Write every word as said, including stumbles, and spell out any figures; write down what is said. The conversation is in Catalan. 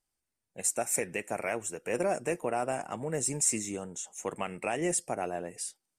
Està fet de carreus de pedra decorada amb unes incisions, formant ratlles paral·leles.